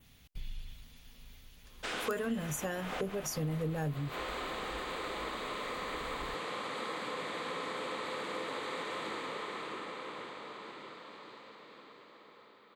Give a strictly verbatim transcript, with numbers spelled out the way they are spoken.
Fueron lanzadas dos versiones del álbum.